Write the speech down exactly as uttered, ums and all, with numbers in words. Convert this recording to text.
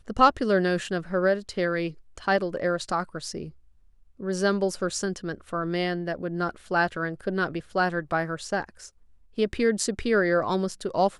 The popular notion of hereditary titled aristocracy resembles her sentiment for a man that would not flatter and could not be flattered by her sex. He appeared superior almost to all